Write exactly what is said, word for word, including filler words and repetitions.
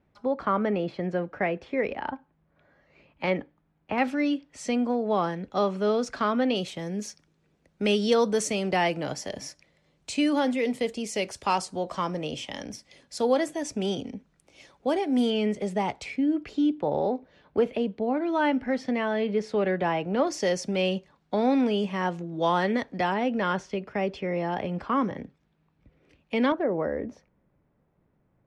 combinations of criteria. And every single one of those combinations may yield the same diagnosis. two hundred fifty-six possible combinations. So what does this mean? What it means is that two people with a borderline personality disorder diagnosis may only have one diagnostic criteria in common. In other words,